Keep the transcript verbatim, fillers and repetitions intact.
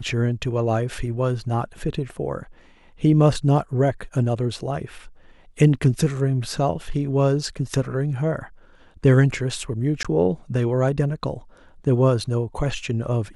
venture into a life he was not fitted for. He must not wreck another's life. In considering himself, he was considering her. Their interests were mutual. They were identical. There was no question of